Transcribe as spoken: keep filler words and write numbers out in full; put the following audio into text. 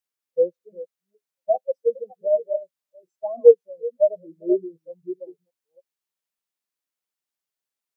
Those, you know, that decision was a standard for incredibly moving. Some people